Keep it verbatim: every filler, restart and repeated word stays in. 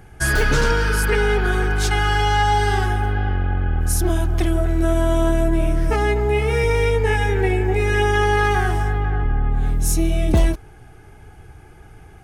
Звезды молчат, смотрю на них, они на меня сидят.